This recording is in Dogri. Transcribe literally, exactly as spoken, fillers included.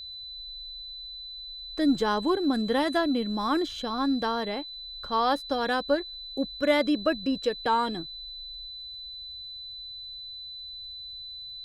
तंजावुर मंदरै दा निर्माण शानदार ऐ, खास तौरा पर उप्परै दी बड्डी चट्टान।